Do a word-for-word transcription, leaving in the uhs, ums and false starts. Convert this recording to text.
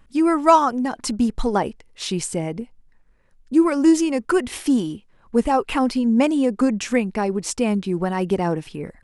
"You are wrong not to be polite," she said. "You are losing a good fee. Without counting many a good drink I would stand you when I get out of here."